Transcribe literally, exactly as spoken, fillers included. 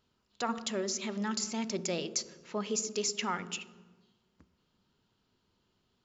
Doctors have not set a date for his discharge.